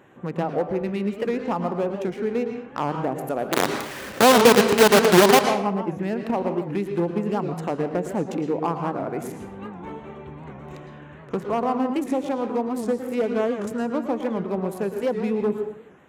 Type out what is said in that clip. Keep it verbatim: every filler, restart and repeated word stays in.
Mit der ყოფილი თამარ ბებიჩოშვილი არ დასწრებია. პარლამენტის მიერ მთავრობის დობის გამოცხადება საჭირო აღარ არის. პარლამენტის საშემოდგომო სესია გაიხსნება, საშემოდგომო სესია ბიუროს